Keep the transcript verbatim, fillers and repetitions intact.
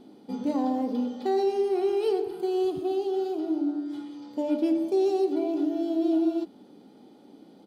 प्यार करते हैं करते रहे।